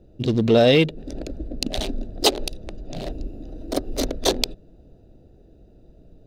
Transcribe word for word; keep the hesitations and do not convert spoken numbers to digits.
to the blade.